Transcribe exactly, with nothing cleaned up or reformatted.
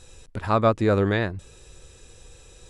But how about the other man?